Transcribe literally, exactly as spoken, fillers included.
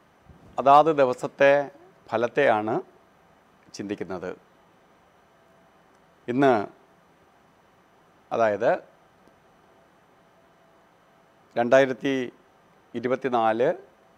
അതാത് ദിവസത്തെ ഫലത്തെയാണ് ചിന്തിക്കുന്നത്. ഇന്ന് അതായത് രണ്ടായിരത്തി ഇരുപത്തി നാല്